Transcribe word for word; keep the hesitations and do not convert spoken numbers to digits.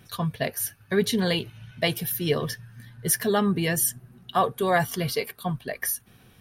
complex, originally Baker Field, is Columbia's outdoor athletic complex.